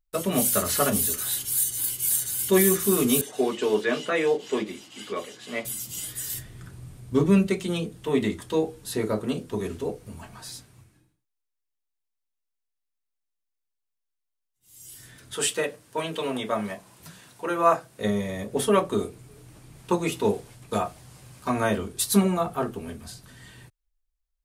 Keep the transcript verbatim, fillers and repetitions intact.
だと思ったらさらにずらす。というふうに包丁全体を研いでいくわけですね。部分的に研いでいくと正確に研げると思います。そしてポイントのにばんめ。これは、えー、おそらく研ぐ人が考える質問があると思います。